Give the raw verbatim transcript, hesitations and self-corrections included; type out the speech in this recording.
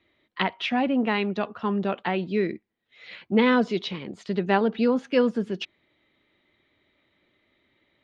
at trading game dot com dot a u. Now's your chance to develop your skills as a